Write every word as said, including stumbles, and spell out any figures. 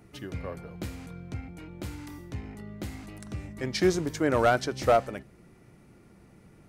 to your cargo. In choosing between a ratchet strap and a